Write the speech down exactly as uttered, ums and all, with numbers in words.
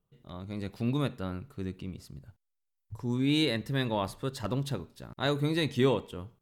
어, 굉장히 궁금했던 그 느낌이 있습니다. 구 위 앤트맨과 와스프 자동차 극장. 아 이거 굉장히 귀여웠죠.